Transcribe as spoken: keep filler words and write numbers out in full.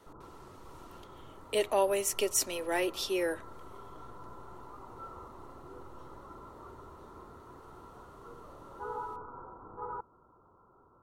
It always gets me right here.